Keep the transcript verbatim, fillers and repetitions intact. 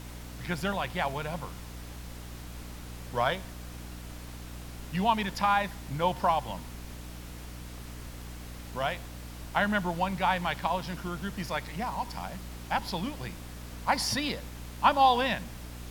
Because they're like, yeah, whatever. Right? You want me to tithe? No problem. Right? I remember one guy in my college and career group, he's like, yeah, I'll tithe. Absolutely. I see it. I'm all in.